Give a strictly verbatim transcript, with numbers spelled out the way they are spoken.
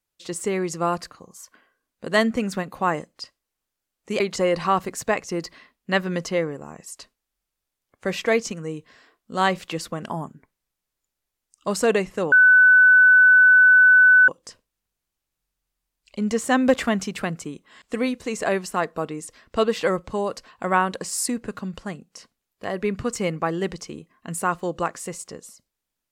a series of articles, but then things went quiet. The age they had half expected never materialised. Frustratingly, life just went on. Or so they thought. In December twenty twenty, three police oversight bodies published a report around a super complaint that had been put in by Liberty and Southall Black Sisters.